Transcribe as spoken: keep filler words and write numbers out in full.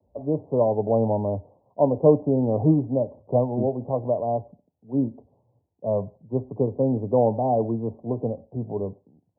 just put all the blame on the on the coaching or who's next. Kind of what we talked about last week. Uh, just because things are going bad, we're just looking at people to